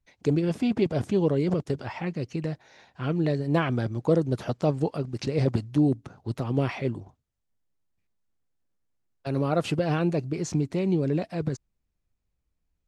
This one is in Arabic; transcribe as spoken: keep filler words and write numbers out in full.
كان بيبقى فيه بيبقى فيه قريبة، بتبقى حاجة كده عاملة ناعمة، مجرد ما تحطها في بقك بتلاقيها بتدوب وطعمها حلو. انا ما اعرفش بقى عندك باسم تاني ولا لا بس.